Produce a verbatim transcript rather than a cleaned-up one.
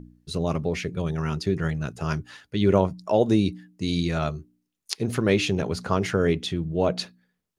there's a lot of bullshit going around too during that time. But you would all all the the um, information that was contrary to what